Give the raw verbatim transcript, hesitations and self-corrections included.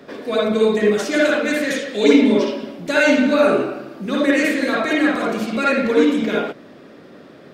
Cuando demasiadas veces oímos, da igual, no merece la pena participar en política,